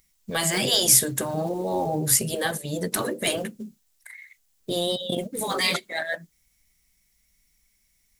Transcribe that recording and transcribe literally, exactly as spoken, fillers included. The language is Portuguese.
Mas é isso, tô seguindo a vida, tô vivendo. E não vou deixar.